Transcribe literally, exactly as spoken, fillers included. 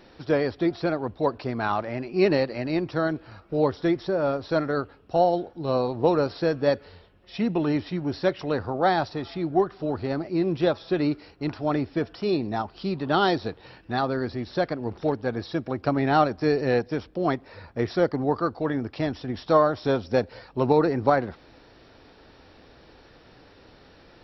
Tuesday, a state Senate report came out, and in it, an intern for State uh, Senator Paul LaVota said that she believes she was sexually harassed as she worked for him in Jeff City in twenty fifteen. Now, he denies it. Now, there is a second report that is simply coming out at, the, at this point. A second worker, according to the Kansas City Star, says that LaVota invited